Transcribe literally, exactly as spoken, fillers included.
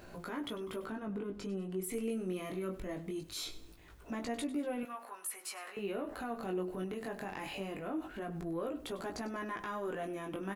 Okato mtokano biro ting'e gi siling mia ariyo prabich. Matatu biro ringo kuom seche ariyo ka okalo kuonde kaka Ahero, Rabuor to kata mana aora Nyando